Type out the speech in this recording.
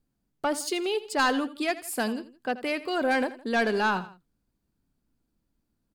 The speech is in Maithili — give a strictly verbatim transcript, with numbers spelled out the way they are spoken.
पश्चिमी चालुक्यक सङ्ग कतेको रण लड़लाह।